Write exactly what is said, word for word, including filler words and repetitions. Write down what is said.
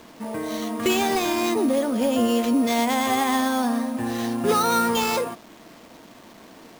Feeling a little hazy now, longing.